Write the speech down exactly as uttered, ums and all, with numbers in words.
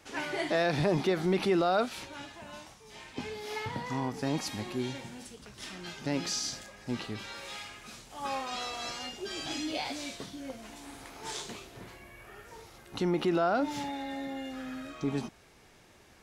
And give Mickey love. Oh, thanks, Mickey. Thanks. Thank you. Oh, yes. Give Mickey love.